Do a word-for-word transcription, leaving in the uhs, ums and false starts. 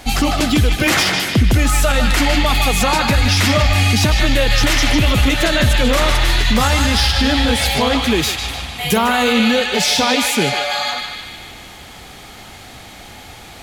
Club und jede Bitch, du bist ein dummer Versager, ich schwör. Ich hab in der Trench coolere Peterlines gehört. Meine Stimme ist freundlich, deine ist scheiße.